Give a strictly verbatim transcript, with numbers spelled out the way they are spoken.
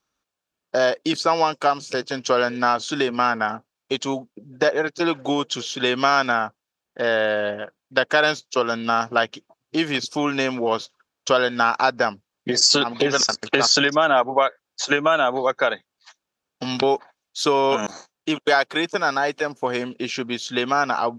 uh, if someone comes searching for na Suleimana, it will directly go to Suleimana, uh, the current Tolana, like if his full name was Tolana Adam. It's, it's, it's Suleimana Abubakar. Suleimana Abubakar. Mbo. So mm. if we are creating an item for him, it should be Suleimana